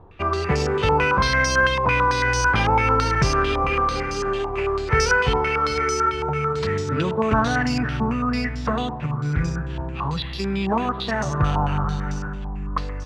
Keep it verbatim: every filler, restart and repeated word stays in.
夜空に降り注ぐ星の茶は